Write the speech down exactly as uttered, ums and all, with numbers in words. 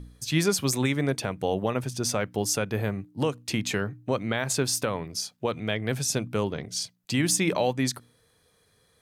As Jesus was leaving the temple, one of his disciples said to him, "Look, teacher, what massive stones, what magnificent buildings. Do you see all these?"